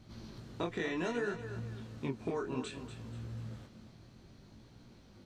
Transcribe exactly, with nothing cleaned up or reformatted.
Okay, another important